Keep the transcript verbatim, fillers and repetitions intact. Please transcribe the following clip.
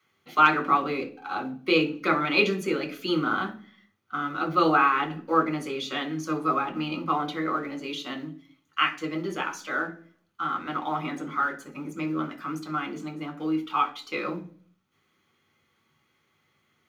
flag are probably a big government agency like FEMA, um, a VOAD organization, so VOAD meaning voluntary organization active in disaster, um, and All Hands and Hearts, I think, is maybe one that comes to mind as an example we've talked to.